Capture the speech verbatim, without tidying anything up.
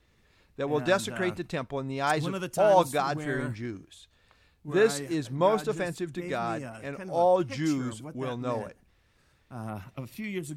that will and, desecrate uh, the temple in the eyes of, of the all God-fearing Jews. This I, is most God offensive to God, a, and all Jews will know it. Uh, a few years ago,